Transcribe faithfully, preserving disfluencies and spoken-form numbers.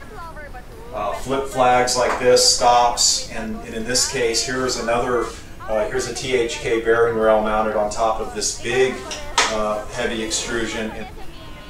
uh, flip flags like this, stops, and, and in this case, here's another, uh, here's a T H K bearing rail mounted on top of this big uh, heavy extrusion.